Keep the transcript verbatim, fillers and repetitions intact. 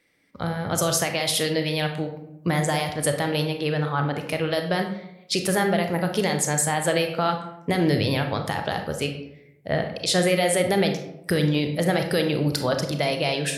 Az ország első növényalapú menzáját vezetem lényegében a harmadik kerületben, és itt az embereknek a kilencven százaléka nem növényalapon táplálkozik. És azért ez egy, nem egy könnyű, ez nem egy könnyű út volt, hogy ideig eljuss.